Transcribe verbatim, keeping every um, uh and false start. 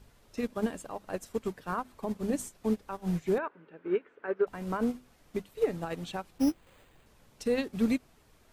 Till Brönner ist auch als Fotograf, Komponist und Arrangeur unterwegs, also ein Mann mit vielen Leidenschaften. Till, du liebst